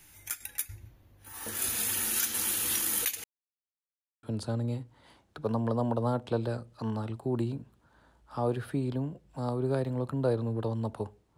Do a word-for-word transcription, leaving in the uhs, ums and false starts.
ആണെങ്കിൽ ഇതിപ്പോൾ നമ്മൾ നമ്മുടെ നാട്ടിലല്ല, എന്നാൽ കൂടി ആ ഒരു ഫീലും ആ ഒരു കാര്യങ്ങളൊക്കെ ഉണ്ടായിരുന്നു ഇവിടെ വന്നപ്പോൾ.